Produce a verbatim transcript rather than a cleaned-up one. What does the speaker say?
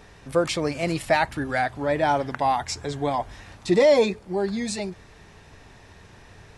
virtually any factory rack right out of the box as well. Today we're using